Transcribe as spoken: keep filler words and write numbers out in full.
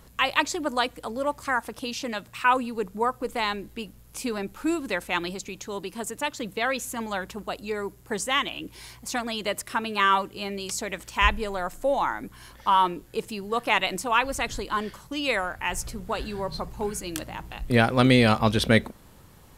I actually would like a little clarification of how you would work with them be, to improve their family history tool, because it's actually very similar to what you're presenting. Certainly that's coming out in the sort of tabular form um, if you look at it. And so I was actually unclear as to what you were proposing with Epic. Yeah, let me, uh, I'll just make